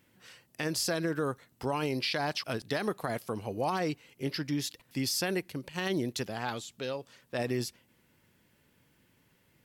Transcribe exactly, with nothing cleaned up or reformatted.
And Senator Brian Schatz, a Democrat from Hawaii, introduced the Senate companion to the House bill that is